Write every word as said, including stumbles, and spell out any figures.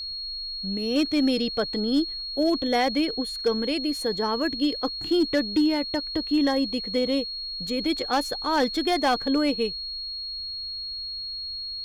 में ते मेरी पत्नी होटलै दे उस कमरे दी सजावट गी अक्खीं टड्डियै टकटकी लाई दिखदे रेह् जेह्‌दे च अस हाल च गै दाखल होए हे।